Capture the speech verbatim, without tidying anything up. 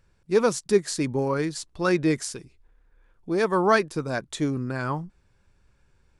Give us Dixie, boys, play Dixie. We have a right to that tune now.